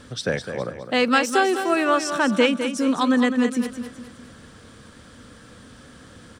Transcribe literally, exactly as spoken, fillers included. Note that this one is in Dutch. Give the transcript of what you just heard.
sterk geworden. Hey, maar stel je voor je was gaan daten toen Anne net met die